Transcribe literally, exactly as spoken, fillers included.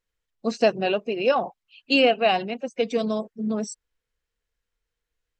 Usted me lo pidió. Y de- realmente es que yo no, no es,